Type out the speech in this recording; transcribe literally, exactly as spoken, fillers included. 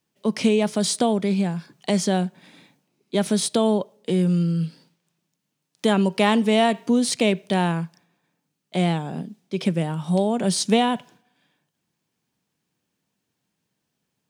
okay, jeg forstår det her. Altså, jeg forstår, øhm, der må gerne være et budskab, der er, det kan være hårdt og svært.